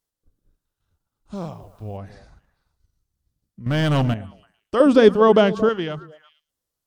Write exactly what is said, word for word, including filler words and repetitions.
Oh, boy. Man, oh, man. Thursday Throwback Trivia.